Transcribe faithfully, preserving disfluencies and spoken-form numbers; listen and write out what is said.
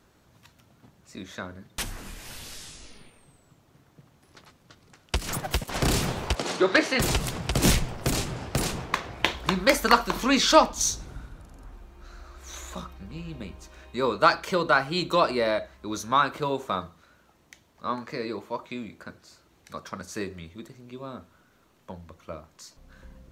Susana. You're missing! You missed it after three shots! Fuck me, mate. Yo, that kill that he got, yeah, it was my kill, fam. I don't care, yo, fuck you, you cunt. Not trying to save me. Who do you think you are? Bomberclot.